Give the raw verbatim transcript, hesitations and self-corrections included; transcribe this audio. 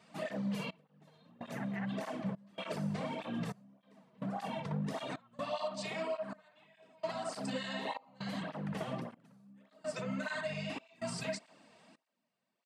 Mustang, the money, the six.